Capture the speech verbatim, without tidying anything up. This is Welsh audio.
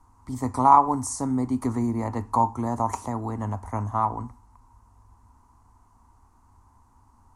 Bydd y glaw yn symud i gyfeiriad y gogledd-orllewin yn y prynhawn.